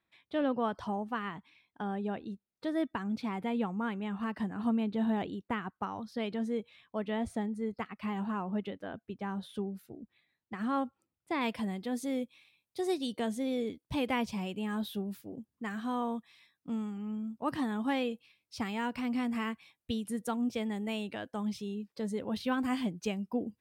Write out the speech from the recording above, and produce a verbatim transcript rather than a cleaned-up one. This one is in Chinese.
就如果头发呃有一就是绑起来在泳帽里面的话，可能后面就会有一大包，所以就是我觉得绳子打开的话我会觉得比较舒服。然后再来可能就是就是一个是佩戴起来一定要舒服，然后嗯，我可能会想要看看它鼻子中间的那一个东西，就是我希望它很坚固，